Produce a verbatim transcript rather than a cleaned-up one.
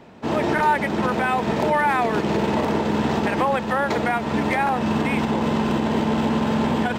We're jogging for about four hours, and I've only burned about two gallons of diesel. That's